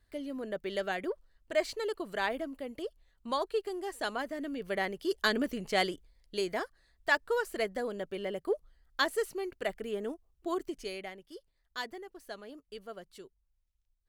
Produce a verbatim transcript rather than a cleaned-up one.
వైకల్యమున్న పిల్లవాడు ప్రశ్నలకు వ్రాయడం కంటే మౌఖికంగా సమాధానం ఇవ్వడానికి అనుమతించాలి లేదా తక్కువ శ్రద్ధ ఉన్న పిల్లలకు అసెస్మెంట్ ప్రక్రియను పూర్తి చేయడానికి అదనపు సమయం ఇవ్వవచ్చు.